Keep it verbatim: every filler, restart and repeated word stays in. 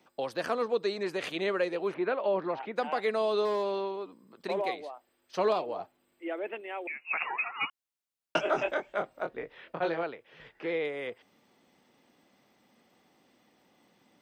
¿Os dejan los botellines de ginebra y de whisky y tal, o os los quitan para que no do... trinquéis? Solo agua. Solo agua. Y a veces ni agua. Vale, vale, vale. Que...